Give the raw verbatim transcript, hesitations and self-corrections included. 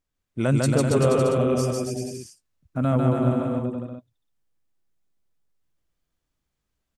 lunch का पूरा है ना वो